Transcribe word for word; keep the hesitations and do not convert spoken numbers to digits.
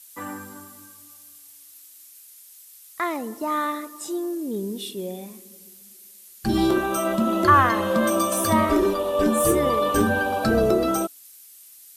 按压睛明穴，一、二、三、四、五。